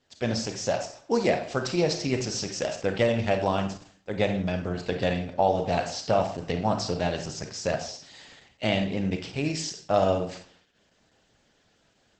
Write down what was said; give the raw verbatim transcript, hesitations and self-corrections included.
It's been a success. Well, yeah, for T S T, it's a success. They're getting headlines, they're getting members, they're getting all of that stuff that they want, so that is a success. And in the case of